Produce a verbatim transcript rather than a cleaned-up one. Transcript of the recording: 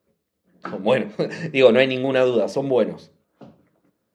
Son buenos. Digo, no hay ninguna duda, son buenos.